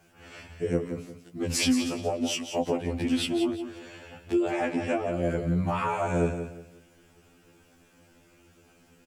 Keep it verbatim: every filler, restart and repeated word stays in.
Øhm, men Simon som Wonders arbejder en lille smule ved at have det her øh, meget